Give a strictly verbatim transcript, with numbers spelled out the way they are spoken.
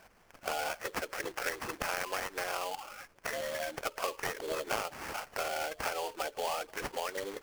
Uh, it's a pretty crazy time right now, and appropriately enough, the title of my blog this morning